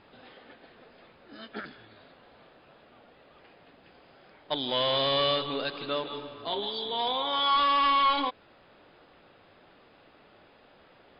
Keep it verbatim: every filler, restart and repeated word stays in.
الله أكبر الله